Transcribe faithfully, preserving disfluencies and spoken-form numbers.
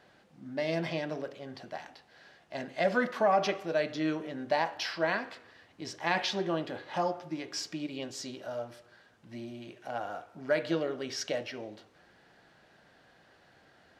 manhandle it into that. And every project that I do in that track is actually going to help the expediency of the uh, regularly scheduled